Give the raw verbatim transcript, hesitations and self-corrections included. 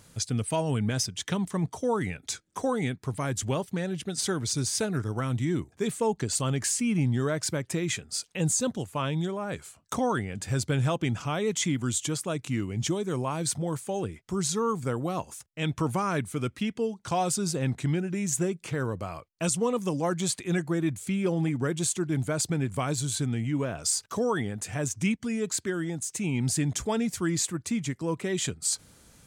And the following message come from Corient. Corient provides wealth management services centered around you. They focus on exceeding your expectations and simplifying your life. Corient has been helping high achievers just like you enjoy their lives more fully, preserve their wealth, and provide for the people, causes, and communities they care about. As one of the largest integrated fee-only registered investment advisors in the U S, Corient has deeply experienced teams in twenty-three strategic locations.